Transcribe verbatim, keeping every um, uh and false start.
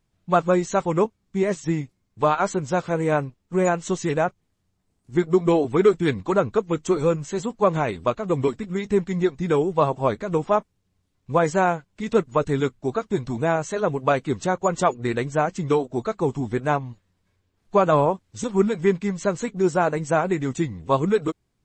Matvei Safonov, pê ét giê, và Hasan Zakarian, Real Sociedad. Việc đụng độ với đội tuyển có đẳng cấp vượt trội hơn sẽ giúp Quang Hải và các đồng đội tích lũy thêm kinh nghiệm thi đấu và học hỏi các đấu pháp. Ngoài ra, kỹ thuật và thể lực của các tuyển thủ Nga sẽ là một bài kiểm tra quan trọng để đánh giá trình độ của các cầu thủ Việt Nam. Qua đó, giúp huấn luyện viên Kim Sang-sik đưa ra đánh giá để điều chỉnh và huấn luyện đội